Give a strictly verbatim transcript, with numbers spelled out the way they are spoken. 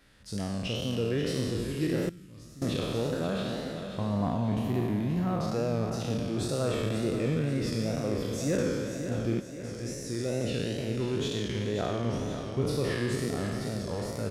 zu einer Mannschaft unterwegs und ziemlich erfolgreich. Fangen wir mal an mit Philipp Lienhardt, der hat sich in Österreich für die E M nächsten Jahr qualifiziert. Das Ziel eigentlich, Gregoritsch, der in der Jahre noch kurz vor Schluss die eins zu eins Auszeit